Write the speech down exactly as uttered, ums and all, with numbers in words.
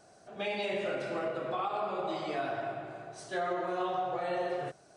Main entrance, we're at the bottom of the uh, stairwell, right at the